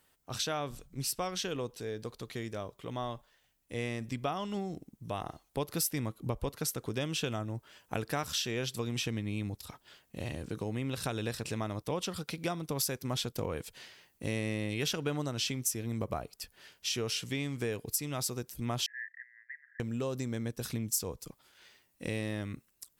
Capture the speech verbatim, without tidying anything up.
עכשיו, מספר שאלות, דוקטור קידר, כלומר, דיברנו בפודקאסטים, בפודקאסט הקודם שלנו על כך שיש דברים שמניעים אותך וגורמים לך ללכת למען המטרות שלך, כי גם אתה עושה את מה שאתה אוהב. יש הרבה מאוד אנשים צעירים בבית שיושבים ורוצים לעשות את מה שהם לא יודעים באמת איך למצוא אותו.